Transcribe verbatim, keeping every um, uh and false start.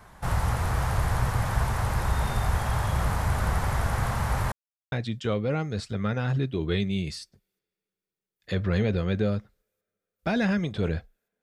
مجید جابرم مثل من اهل دبی نیست. ابراهیم ادامه داد: بله همینطوره.